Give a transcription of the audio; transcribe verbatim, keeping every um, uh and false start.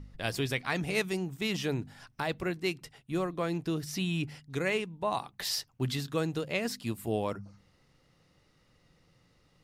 Uh, so he's like, I'm having vision. I predict you're going to see gray box, which is going to ask you for